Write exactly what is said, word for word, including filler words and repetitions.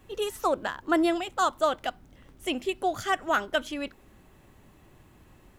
ที่สุดอะมันยังไม่ตอบโจทย์กับสิ่งที่กูคาดหวังกับชีวิต